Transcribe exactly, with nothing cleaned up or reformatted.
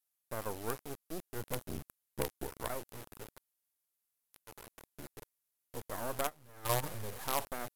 have a working future doesn't look right. It's all about now and then how fast